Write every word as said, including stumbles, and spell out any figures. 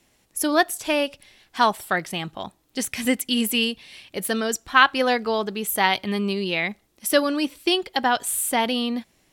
So let's take health, for example, just because it's easy. It's the most popular goal to be set in the new year. So when we think about setting